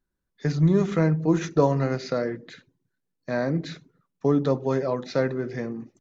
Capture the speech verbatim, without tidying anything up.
His new friend pushed down her side and pulled the boy outside with him.